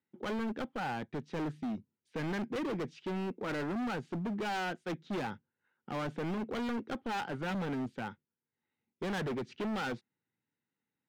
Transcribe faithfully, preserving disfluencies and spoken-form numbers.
ƙwallon ƙafa ta Chelsea, sannan ɗaya daga cikin ƙwararrun masu buga tsakiya a wasannin ƙwallon ƙafa a zamaninsa. Yana daga cikin masu